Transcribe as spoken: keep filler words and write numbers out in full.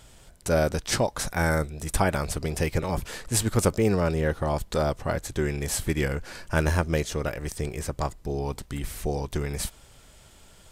Uh, the chocks and the tie downs have been taken off. This is because I've been around the aircraft uh, prior to doing this video, and I have made sure that everything is above board before doing this